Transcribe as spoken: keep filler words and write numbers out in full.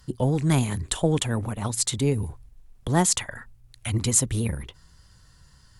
The old man told her what else to do, blessed her, and disappeared.